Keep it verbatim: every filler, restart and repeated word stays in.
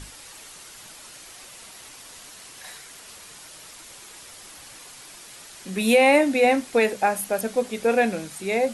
Bien, bien, pues hasta hace poquito renuncié.